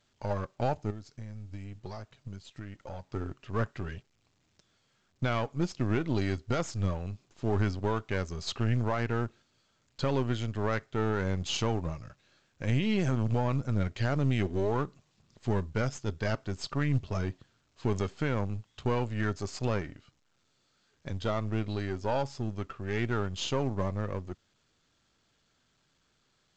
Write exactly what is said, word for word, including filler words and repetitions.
are authors in the Black Mystery Author Directory. Now, Mister Ridley is best known for his work as a screenwriter, television director, and showrunner. And he has won an Academy Award for Best Adapted Screenplay for the film twelve years a Slave. And John Ridley is also the creator and showrunner of the